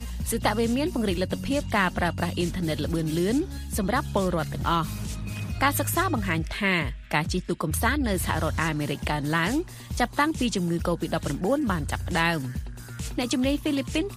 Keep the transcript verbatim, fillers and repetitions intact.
sự tạo về miễn phong rịch là tập hiệp cả pra pra internet là bươn lươn sầmรับpol rọt từng oการศึกษาบางหันท่าการจีตุกมซ่าในสหรัฐอเมริกาล้างจับตั้งปีจำนวนโควิด สิบเก้า บานจับดาวในจำนวนฟิลิปปินส์